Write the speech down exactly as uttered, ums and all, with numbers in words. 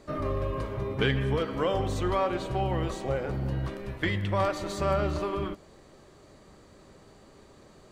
Bigfoot roams throughout his forest land, feet twice the size of